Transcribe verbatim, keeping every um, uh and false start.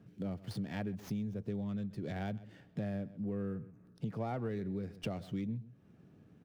uh, for some added scenes that they wanted to add that were, he collaborated with Joss Whedon